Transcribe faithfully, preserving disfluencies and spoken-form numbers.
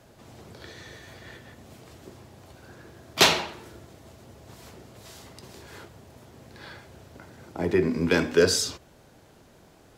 I didn't invent this.